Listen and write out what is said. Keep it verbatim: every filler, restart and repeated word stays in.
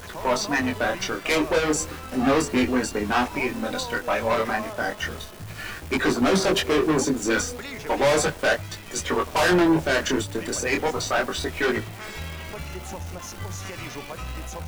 across manufacturer gateways, and those gateways may not be administered by auto manufacturers. Because no such gateways exist, the law's effect is to require manufacturers to disable the cybersecurity